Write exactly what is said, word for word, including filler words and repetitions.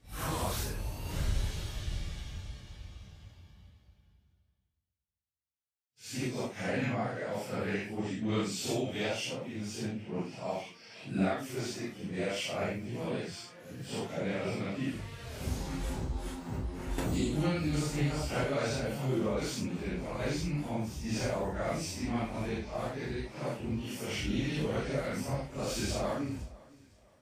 Es gibt auch keine Marke auf der Welt, wo die Uhren so wertstabil sind und auch langfristig Wert steigen wie Rolex. Es gibt so keine Alternative. Die Uhrenindustrie hat teilweise einfach überrissen mit den Preisen und diese Arroganz, die man an den Tag gelegt hat. Und ich verstehe die Leute einfach, dass sie sagen,